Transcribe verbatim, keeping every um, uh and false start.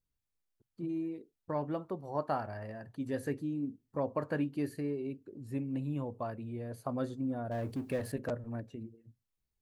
कि प्रॉब्लम तो बहुत आ रहा है यार, कि जैसे कि प्रॉपर तरीके से एक जिम नहीं हो पा रही है, समझ नहीं आ रहा है कि कैसे करना चाहिए।